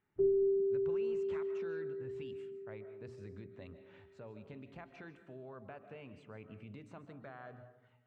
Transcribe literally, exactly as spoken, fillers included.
The police captured the thief, right? This is a good thing. So you can be captured for bad things, right? If you did something bad,